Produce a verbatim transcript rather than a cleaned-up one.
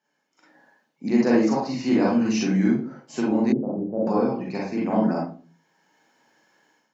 Il est allé fortifier la rue Richelieu, secondé par les laboureurs du café Lemblin.